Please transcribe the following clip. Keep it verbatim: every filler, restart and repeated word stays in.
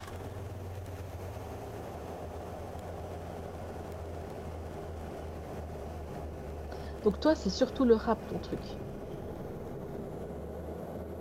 Donc toi, c'est surtout le rap ton truc?